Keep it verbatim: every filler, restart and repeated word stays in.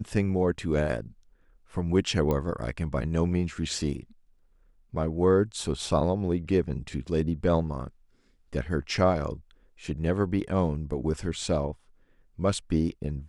thing more to add, from which, however, I can by no means recede. My word so solemnly given to Lady Belmont, that her child should never be owned but with herself, must be in